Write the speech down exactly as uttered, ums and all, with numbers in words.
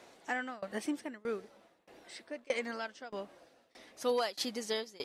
I don't know. That seems kind of rude. She could get in a lot of trouble. So what? She deserves it.